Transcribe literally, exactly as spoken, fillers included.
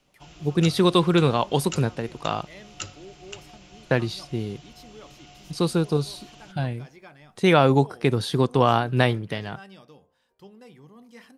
僕に仕事を振るのが遅くなったりとかしたりして、そうすると、すはい。手が動くけど仕事はないみたいな